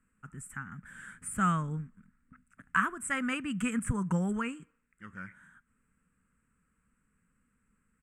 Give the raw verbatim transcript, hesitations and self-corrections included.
at this time. So I would say maybe get into a goal weight. Okay.